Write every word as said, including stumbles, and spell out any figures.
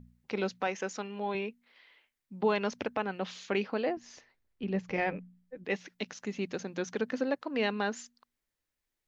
que los paisas son muy buenos preparando frijoles y les quedan es- exquisitos. Entonces creo que esa es la comida más